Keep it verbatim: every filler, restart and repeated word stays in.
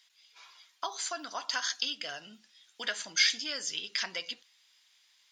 Auch von Rottach-Egern oder vom Schliersee kann der Gipfel